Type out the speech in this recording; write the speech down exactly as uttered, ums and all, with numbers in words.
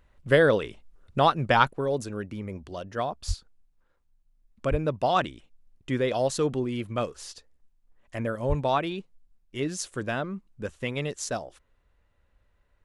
Verily, not in backworlds and redeeming blood drops, but in the body do they also believe most, and their own body is for them the thing in itself.